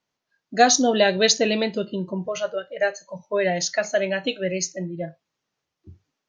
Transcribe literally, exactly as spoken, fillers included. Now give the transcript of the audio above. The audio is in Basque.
Gas nobleak beste elementuekin konposatuak eratzeko joera eskasarengatik bereizten dira.